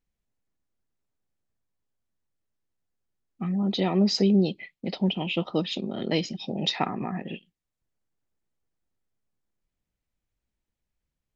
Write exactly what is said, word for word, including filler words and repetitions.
啊，这样，那所以你你通常是喝什么类型红茶吗？还是